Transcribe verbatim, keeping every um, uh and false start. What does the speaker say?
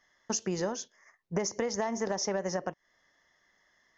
pisos després d'anys de la seva desaparició.